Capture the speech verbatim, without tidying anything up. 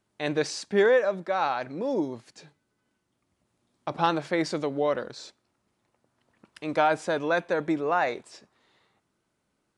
And the Spirit of God moved upon the face of the waters. And God said, let there be light.